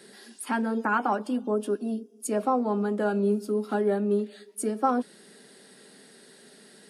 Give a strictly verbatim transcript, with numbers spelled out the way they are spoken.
才能打倒帝国主义，解放我们的民族和人民，解放